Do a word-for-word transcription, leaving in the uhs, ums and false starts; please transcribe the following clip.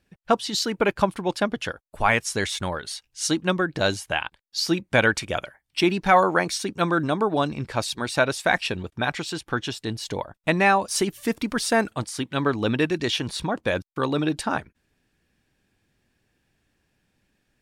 helps you sleep at a comfortable temperature, quiets their snores. Sleep Number does that. Sleep better together. J D Power ranks Sleep Number number one in customer satisfaction with mattresses purchased in-store. And now, save fifty percent on Sleep Number limited edition smart beds for a limited time.